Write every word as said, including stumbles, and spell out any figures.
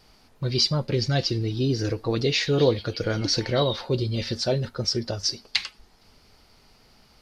Мы весьма признательны ей за руководящую роль, которую она сыграла в ходе неофициальных консультаций.